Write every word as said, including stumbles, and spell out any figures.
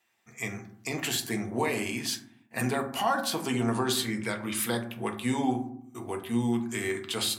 in interesting ways. And there are parts of the university that reflect what you what you uh, just